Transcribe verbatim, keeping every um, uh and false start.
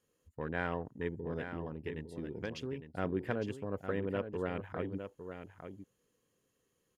for now, maybe the one that you want to get into eventually. Um, we kind of just want to frame it up around how you up around how you